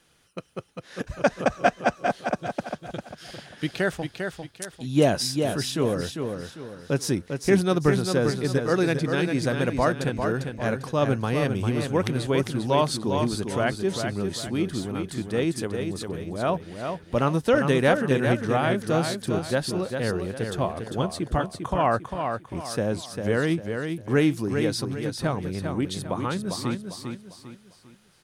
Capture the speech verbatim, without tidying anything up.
Be careful. Be careful. Be careful. Yes, yes, for sure. For sure. Let's see. Let's Here's see. another person who says, in the early nineteen nineties, I met a bartender at a club in Miami. He was working his way through law school. He was attractive, seemed really sweet. We went on two dates. Everything was going well. But on the third date after dinner, he drove us to a desolate area to talk. Once he parked the car, he says very, very gravely, he has something to tell me, and he reaches behind the seat.